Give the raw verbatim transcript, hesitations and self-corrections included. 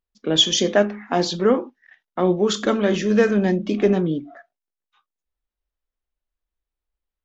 La societat Hasbro el busca amb l'ajuda d'un antic enemic.